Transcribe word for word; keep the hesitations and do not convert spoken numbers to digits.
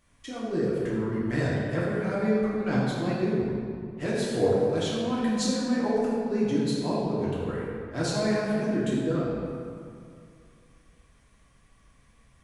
Shall live to repent ever having pronounced my doom. Henceforth I shall not consider my oath of allegiance obligatory, as I have hitherto done.